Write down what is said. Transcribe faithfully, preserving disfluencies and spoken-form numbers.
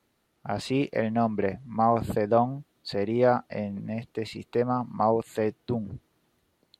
Así, el nombre Mao Zedong sería en este sistema Mao Tse Tung.